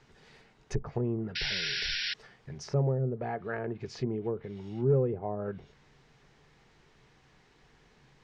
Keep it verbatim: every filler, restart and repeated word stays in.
to clean the paint. And somewhere in the background, you can see me working really hard